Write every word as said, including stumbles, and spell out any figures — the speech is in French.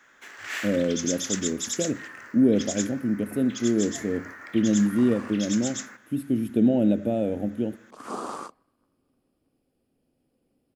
heu, de la fraude, heu, fiscale où, heu, par exemple, une personne peut être, heu, pénalisée, heu, pénalement puisque justement elle n'a pas, heu, rempli en